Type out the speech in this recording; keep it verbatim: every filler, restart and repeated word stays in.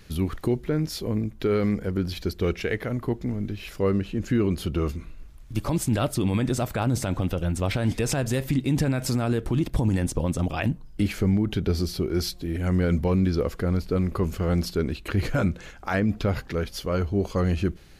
besucht Koblenz und ähm, er will sich das deutsche Eck angucken und ich freue mich, ihn führen zu dürfen. Wie kommst du denn dazu? Im Moment ist Afghanistan-Konferenz. Wahrscheinlich deshalb sehr viel internationale Politprominenz bei uns am Rhein. Ich vermute, dass es so ist. Die haben ja in Bonn diese Afghanistan-Konferenz, denn ich kriege an einem Tag gleich zwei hochrangige